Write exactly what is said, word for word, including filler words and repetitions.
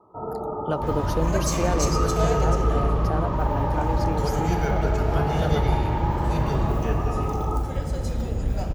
La producció industrial és en general realitzada per l'electròlisi cíclica de metall.